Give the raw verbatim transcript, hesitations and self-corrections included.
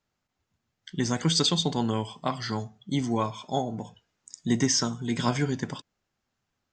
Les incrustations sont en or, argent, ivoire, ambre, les dessins, les gravures étaient partout.